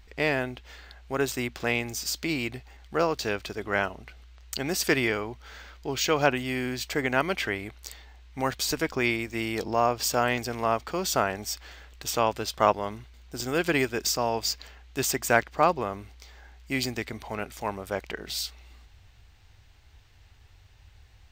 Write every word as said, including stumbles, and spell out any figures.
and what is the plane's speed relative to the ground. In this video, we'll show how to use trigonometry, more specifically the law of sines and law of cosines, to solve this problem. There's another video that solves this exact problem using the component form of vectors.